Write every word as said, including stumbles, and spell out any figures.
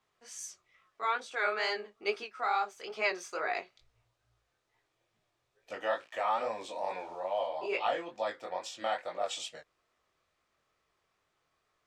Braun Strowman, Nikki Cross, and Candice LeRae. The Garganos on Raw. Yeah. I would like them on SmackDown. That's just me.